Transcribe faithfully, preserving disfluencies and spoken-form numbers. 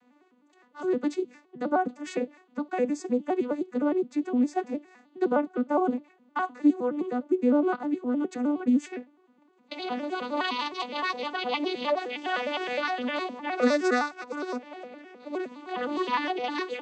હવે પછી દબાણ થશે તો કાયદેસરની કાર્યવાહી કરવાની ચેતવણી સાથે દબાણકર્તાઓને આખરી વોર્નિંગ આપી દેવામાં આવી હોવાનું જાણવા મળ્યું છે.